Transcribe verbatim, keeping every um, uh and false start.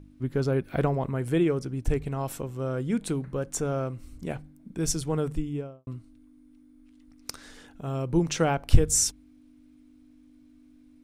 because I, I don't want my video to be taken off of uh, YouTube. But uh, yeah, this is one of the um, uh, Boom Trap kits.